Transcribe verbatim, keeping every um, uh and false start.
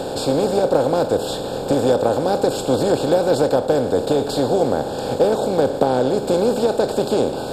Συνή διαπραγμάτευση, τη διαπραγμάτευση του δύο χιλιάδες δεκαπέντε και εξηγούμε, έχουμε πάλι την ίδια τακτική.